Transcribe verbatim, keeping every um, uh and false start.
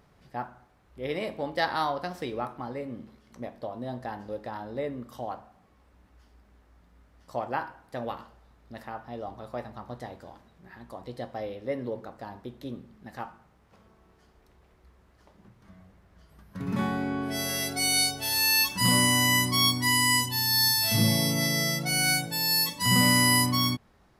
ครับเดี๋ยวทีนี้ผมจะเอาทั้งสี่วรรคมาเล่นแบบต่อเนื่องกันโดยการเล่นคอร์ดคอร์ดละจังหวะนะครับให้ลองค่อยๆทำความเข้าใจก่อนนะฮะก่อนที่จะไปเล่นรวมกับการปิกกิ้งนะครับ